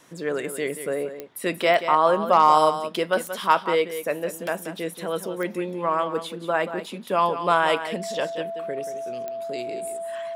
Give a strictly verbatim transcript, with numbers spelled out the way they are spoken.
Really, seriously, to get all involved, give us topics, send us messages, tell us what we're doing wrong, what you like, what you don't like, constructive criticism, please.